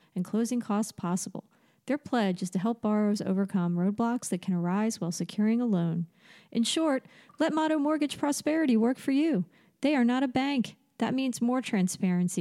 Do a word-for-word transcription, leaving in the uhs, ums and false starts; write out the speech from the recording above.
and closing costs possible. Their pledge is to help borrowers overcome roadblocks that can arise while securing a loan. In short, let Motto Mortgage Prosperity work for you. They are not a bank. That means more transparency,